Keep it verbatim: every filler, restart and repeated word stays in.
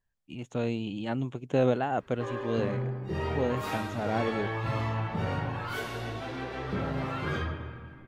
y estoy y ando un poquito de velada, pero sí pude, pude descansar algo.